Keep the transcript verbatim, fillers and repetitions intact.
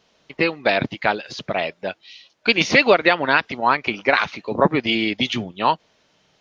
un vertical spread. Quindi se guardiamo un attimo anche il grafico proprio di, di giugno,